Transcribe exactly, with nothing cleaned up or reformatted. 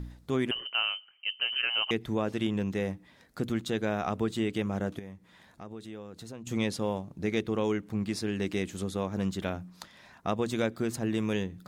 또 이르되 두 아들이 있는데 그 둘째가 아버지에게 말하되 아버지여 재산 중에서 내게 돌아올 분깃을 내게 주소서 하는지라. 아버지가 그 살림을